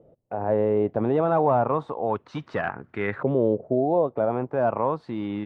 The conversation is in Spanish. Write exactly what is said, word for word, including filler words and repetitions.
Ay, también le llaman agua de arroz o chicha, que es como un jugo claramente de arroz y